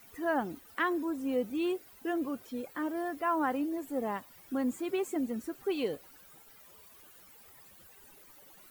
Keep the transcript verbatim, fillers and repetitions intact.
थों, आं बुजियो दि रोंग'थि आरो गावारि नोजोरआ मोनसे बेसेनजोंसो फैयो।